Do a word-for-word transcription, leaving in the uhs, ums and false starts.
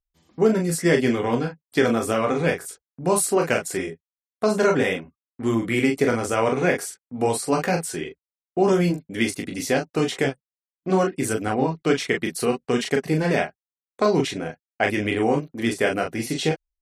Вы нанесли один урона Тираннозавр Рекс, босс локации. Поздравляем! Вы убили Тираннозавр Рекс, босс локации. Уровень двести пятьдесят ноль из одного пятьсот тридцать. Получено один миллион двести одна тысяча